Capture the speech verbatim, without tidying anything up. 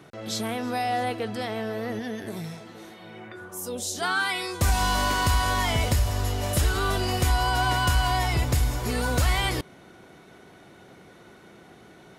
Shine bright like a diamond. So shine bright tonight. You and